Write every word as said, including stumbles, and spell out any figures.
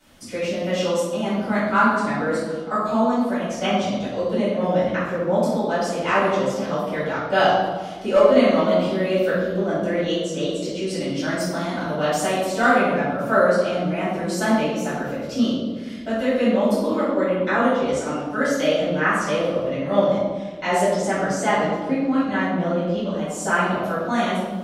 Administration officials and current Congress members are calling for an extension to open enrollment after multiple website outages to healthcare dot gov. The open enrollment period for people in thirty-eight states to choose an insurance plan on the website started November first and ran through Sunday, December fifteenth. But there have been multiple reported outages on the first day and last day of open enrollment. As of December seventh, three point nine million people had signed up for plans